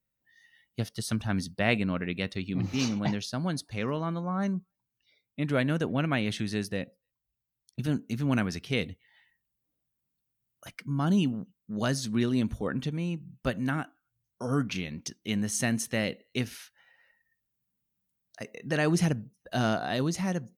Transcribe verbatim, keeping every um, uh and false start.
you have to sometimes beg in order to get to a human being. And when there's someone's payroll on the line, Andrew, I know that one of my issues is that even even when I was a kid, like money was really important to me, but not urgent in the sense that if I, that I always had a uh, I always had a